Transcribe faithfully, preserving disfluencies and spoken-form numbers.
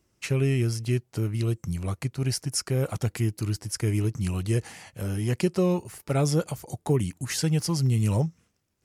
začaly jezdit výletní vlaky turistické a taky turistické výletní lodě. Jak je to v Praze a v okolí? Už se něco změnilo?